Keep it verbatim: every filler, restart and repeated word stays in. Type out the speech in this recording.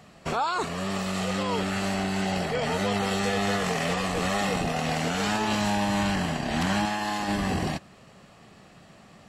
Ah? Eu vou botar o jeito aí.